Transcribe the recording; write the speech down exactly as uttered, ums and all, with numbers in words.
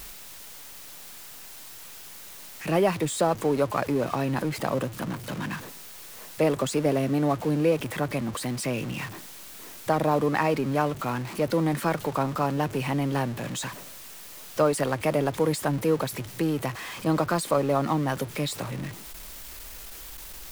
Räjähdys saapuu joka yö aina yhtä odottamattomana. Pelko sivelee minua kuin liekit rakennuksen seiniä. Tarraudun äidin jalkaan ja tunnen farkkukankaan läpi hänen lämpönsä. Toisella kädellä puristan tiukasti piitä, jonka kasvoille on ommeltu kestohymy.